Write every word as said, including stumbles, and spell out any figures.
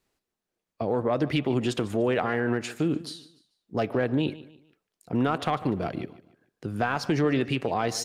or other people who just avoid iron-rich foods, like red meat. I'm not talking about you. The vast majority of the people I